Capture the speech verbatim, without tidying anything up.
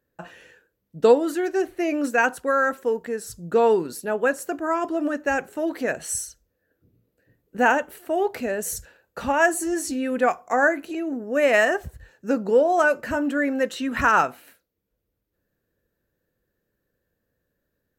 Those are the things, that's where our focus goes. Now, what's the problem with that focus? That focus causes you to argue with the goal, outcome, dream that you have.